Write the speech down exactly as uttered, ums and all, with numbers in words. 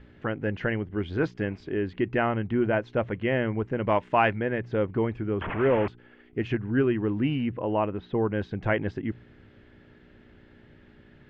than training with resistance is get down and do that stuff again within about five minutes of going through those drills. It should really relieve a lot of the soreness and tightness that you